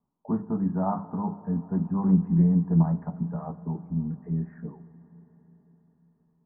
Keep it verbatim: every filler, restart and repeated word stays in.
Questo disastro è il peggior incidente mai capitato in airshow.